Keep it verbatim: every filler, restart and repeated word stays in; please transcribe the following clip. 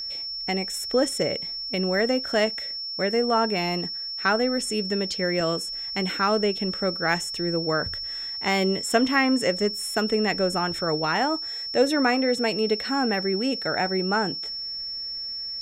and explicit in where they click, where they log in, how they receive the materials, and how they can progress through the work. And sometimes if it's something that goes on for a while, those reminders might need to come every week or every month.